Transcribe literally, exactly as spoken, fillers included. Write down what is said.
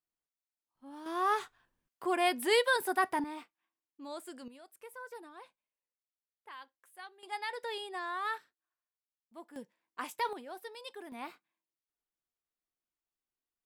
わあ、これずいぶん育ったね。もうすぐ実をつけそうじゃない？たくさん実がなるといいな。僕、明日も様子見に来るね。